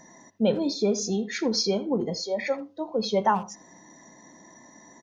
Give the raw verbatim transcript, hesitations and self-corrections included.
每位学习数学、物理的学生都会学到